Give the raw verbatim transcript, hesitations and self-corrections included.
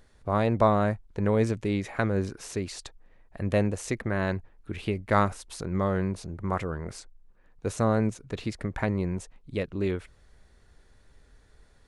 By and by the noise of these hammers ceased, and then the sick man could hear gasps and moans and mutterings, the signs that his companions yet lived.